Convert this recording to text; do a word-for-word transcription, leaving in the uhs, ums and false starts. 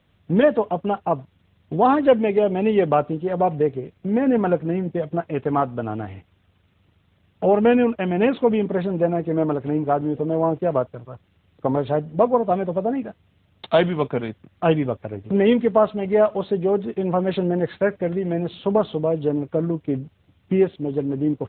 मैं तो अपना, अब वहां जब मैं गया मैंने ये बातें की। अब आप देखें, मैंने मलक नईम पे अपना एतमाद बनाना है और मैंने उन एम एन एस को भी इंप्रेशन देना है कि मैं मलक नईम का आदमी हूँ, तो मैं वहाँ क्या बात करता? कमर शायद बकौर था, हमें तो पता नहीं था। आई भी बक कर रही थी, आई भी बक कर रही थी। नईम के पास मैं गया, उससे जो इन्फॉर्मेशन मैंने एक्सट्रैक्ट कर दी, मैंने सुबह सुबह जनरल कल्लू की पी एस मेजर नदीम को